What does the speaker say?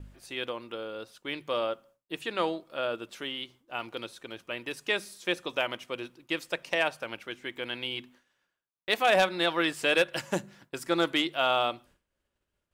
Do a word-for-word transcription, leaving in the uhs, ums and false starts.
see it on the screen, but if you know uh, the tree, I'm gonna, gonna explain. This gives physical damage, but it gives the chaos damage, which we're gonna need. If I haven't already said it, it's gonna be um,